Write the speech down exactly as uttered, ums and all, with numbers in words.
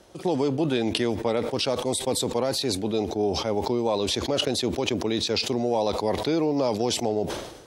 Житлових будинків. Перед початком спецоперації з будинку евакуювали всіх мешканців, потім поліція штурмувала квартиру на восьмому